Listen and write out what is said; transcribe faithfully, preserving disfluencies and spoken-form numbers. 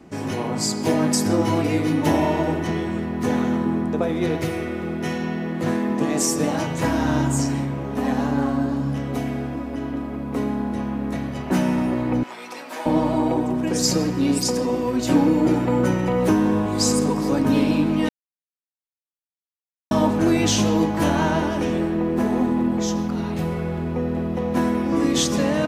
Господь з твоїм мов'ям. Давай вірити. Ти свята земля. Йдемо в присутність твою, з поклоніння ми шукаємо, ми шукаємо лиш тебе.